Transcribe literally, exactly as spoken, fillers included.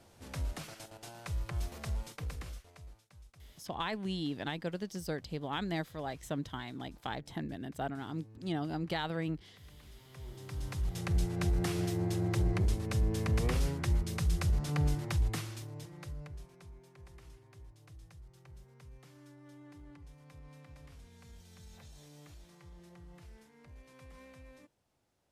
So I leave and I go to the dessert table. I'm there for like some time, like five, ten minutes. I don't know. I'm, you know, I'm gathering.